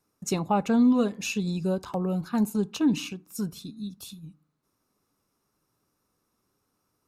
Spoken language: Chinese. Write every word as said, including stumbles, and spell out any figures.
简化争论是一个讨论汉字正式字体议题。